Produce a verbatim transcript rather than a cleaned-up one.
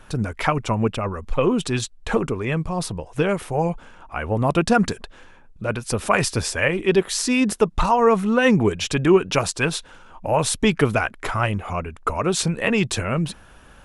and the couch on which I reposed is totally impossible. Therefore, I will not attempt it. Let it suffice to say, it exceeds the power of language to do it justice, or speak of that kind-hearted goddess in any terms